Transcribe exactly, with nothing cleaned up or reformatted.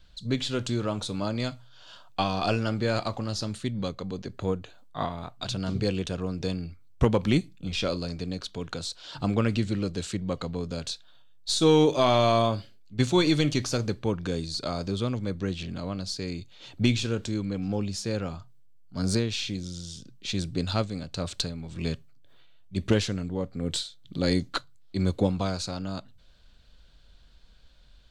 Big shout out to you Rank Somania. Uh, alinambia akona some feedback about the pod. Uh, atanambia later on, then probably inshallah in the next podcast I'm gonna give you a lot of the feedback about that. So uh, before we even kickstart the pod, guys, uh, there's one of my brethren. I wanna say big shout out to you, Molly Sarah. Manze, she's she's been having a tough time of late, depression and whatnot. Like imekuwa mbaya sana.